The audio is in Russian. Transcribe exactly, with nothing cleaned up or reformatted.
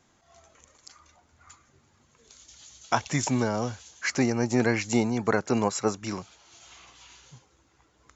А ты знала, что я на день рождения брата нос разбила?